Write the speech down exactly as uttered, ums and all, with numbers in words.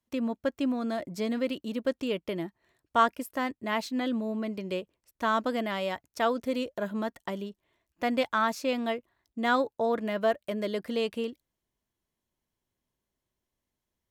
തൊള്ളായിരത്തിമുപ്പത്തിമൂന്ന് ജനുവരി ഇരുപത്തിഎട്ടിന് Pakistan national മൂവ്മെന്റിന്റെ സ്ഥാപകനായ ചൗധരി റഹ്മത്ത് അലി തന്റെ ആശയങ്ങൾ നൗ ഓർ നെവർ എന്ന ലഘുലേഖയിൽ